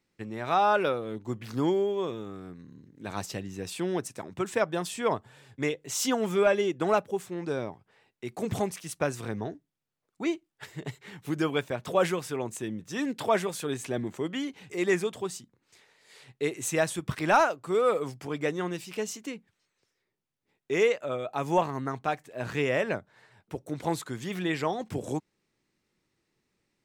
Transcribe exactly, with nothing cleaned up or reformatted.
général, euh, Gobineau, euh, la racialisation, et cetera. On peut le faire, bien sûr, mais si on veut aller dans la profondeur et comprendre ce qui se passe vraiment, oui, vous devrez faire trois jours sur l'antisémitisme, trois jours sur l'islamophobie, et les autres aussi. Et c'est à ce prix-là que vous pourrez gagner en efficacité et euh, avoir un impact réel pour comprendre ce que vivent les gens, pour